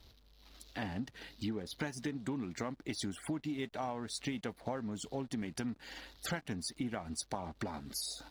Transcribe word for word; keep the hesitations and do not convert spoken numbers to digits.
And U S President Donald Trump issues forty-eight hour Strait of Hormuz ultimatum, threatens Iran's power plants.